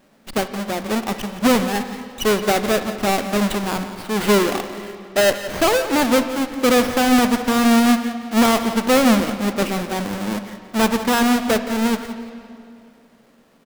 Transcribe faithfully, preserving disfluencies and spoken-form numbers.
wszelkim dobrem, o czym wiemy, co jest dobre i co będzie nam służyło. Są nawyki, które są nawykami no, zupełnie niepożądanymi, nawykami takimi